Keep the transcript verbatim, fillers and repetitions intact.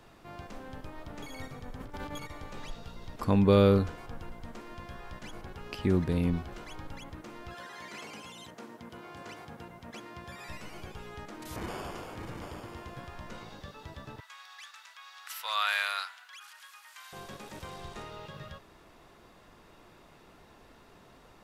Combo. Q beam.